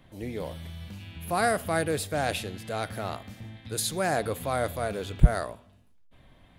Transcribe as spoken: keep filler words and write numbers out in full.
New York. Firefighters Fashions dot com, the swag of firefighters apparel.